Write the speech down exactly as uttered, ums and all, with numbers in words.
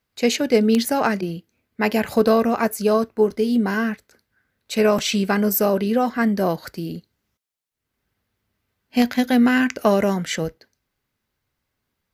چه شده میرزا علی؟ مگر خدا را از یاد برده ای مرد؟ چرا شیون و زاری راه انداختی؟ حقحق مرد آرام شد.